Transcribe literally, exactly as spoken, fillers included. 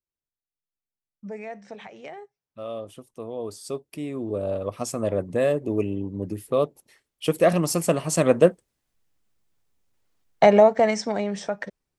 بجد في الحقيقة. اه شفته هو والسبكي و- وحسن الرداد والمضيفات. شفت اخر مسلسل لحسن الرداد؟ اللي هو كان اسمه ايه مش فاكرة.